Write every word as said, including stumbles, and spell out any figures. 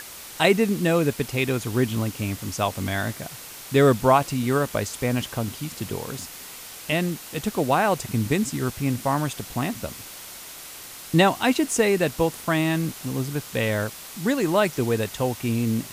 I didn't know that potatoes originally came from South America. They were brought to Europe by Spanish conquistadors, and it took a while to convince European farmers to plant them. Now, I should say that both Fran and Elizabeth Bear really liked the way that Tolkien